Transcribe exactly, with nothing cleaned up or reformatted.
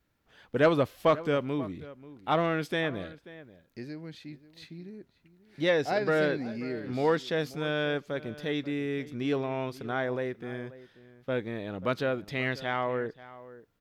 But that was a fucked was up a movie. Fucked up movie. I don't understand I don't that. Understand that. Is it when she cheated? Yes, I bro. Seen it in years. Morris Chestnut, fucking Taye Diggs, Nia Long, Sanaa Lathan, fucking, and a bunch of other Terrence Howard.